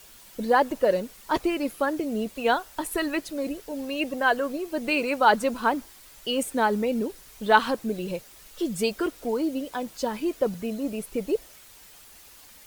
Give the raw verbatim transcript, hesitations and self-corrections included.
ਰੱਦ ਕਰਨ ਅਤੇ ਰਿਫੰਡ ਨੀਤੀਆਂ ਅਸਲ ਵਿੱਚ ਮੇਰੀ ਉਮੀਦ ਨਾਲੋਂ ਵੀ ਵਧੇਰੇ ਵਾਜਬ ਹਨ। ਇਸ ਨਾਲ ਮੈਨੂੰ ਰਾਹਤ ਮਿਲੀ ਹੈ ਕੀ ਜੇਕਰ ਕੋਈ ਵੀ ਅਣਚਾਹੀ ਤਬਦੀਲੀ ਦੀ ਸਥਿਤੀ